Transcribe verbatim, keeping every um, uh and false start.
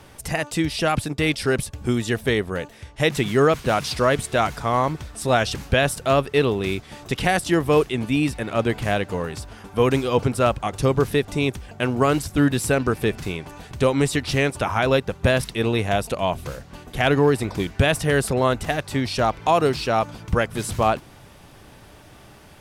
tattoo shops and day trips, who's your favorite? Head to europe.stripes.com slash best of Italy to cast your vote in these and other categories. Voting opens up October fifteenth and runs through December fifteenth. Don't miss your chance to highlight the best Italy has to offer. Categories include best hair salon, tattoo shop, auto shop, breakfast spot,